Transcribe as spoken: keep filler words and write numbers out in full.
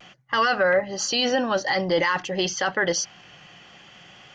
However, his season was ended after he suffered a